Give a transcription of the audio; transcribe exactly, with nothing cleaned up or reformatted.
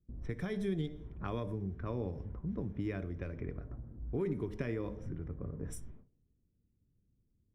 世界中に阿波文化をどんどん ピーアール いただければと大いにご期待をするところです。